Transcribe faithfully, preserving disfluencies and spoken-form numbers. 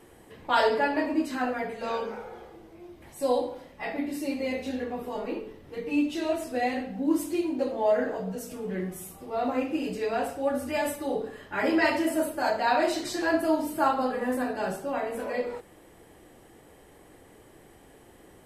पालकांना किती छान वाटलं. सो happy to say their children performing. The teachers were boosting the moral of the students. तुम्हाला माहिती जेव्हा स्पोर्ट्स डे असतो आणि मॅचेस असतात त्यावेळेस शिक्षकांचा उत्साह बघण्यासारखा असतो आणि सगळे